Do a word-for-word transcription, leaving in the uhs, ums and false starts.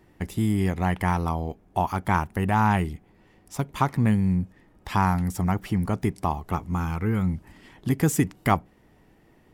ที่รายการเราออกอากาศไปได้สักพักหนึ่งทางสำนักพิมพ์ก็ติดต่อกลับมาเรื่องลิขสิทธิ์กับ